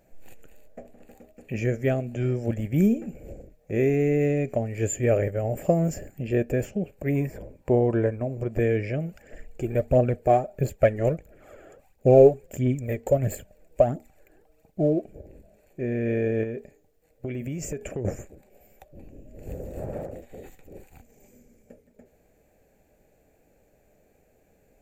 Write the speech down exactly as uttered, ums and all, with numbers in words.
Je viens de Bolivie et quand je suis arrivé en France, j'étais surprise pour le nombre de gens qui ne parlaient pas espagnol ou qui ne connaissent pas où euh, Bolivie se trouve.